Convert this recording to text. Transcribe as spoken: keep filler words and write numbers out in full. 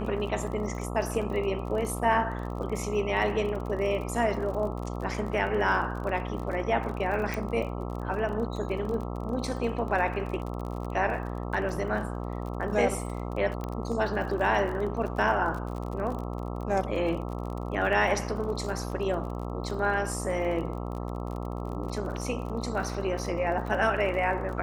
hombre, en mi casa tienes que estar siempre bien puesta, porque si viene alguien no puede, ¿sabes? Luego la gente habla por aquí, por allá, porque ahora la gente habla mucho, tiene muy, mucho tiempo para criticar a los demás. Antes claro. era mucho más natural, no importaba, ¿no? Claro. Eh, y ahora es todo mucho más frío, mucho más, eh, mucho más, sí, mucho más frío sería la palabra ideal, me